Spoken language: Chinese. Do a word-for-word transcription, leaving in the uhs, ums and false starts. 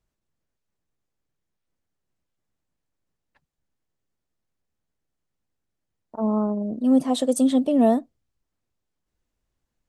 嗯，因为他是个精神病人。